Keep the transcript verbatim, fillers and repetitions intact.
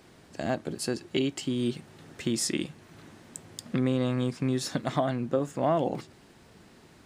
that, but it says A T P C, meaning you can use it on both models.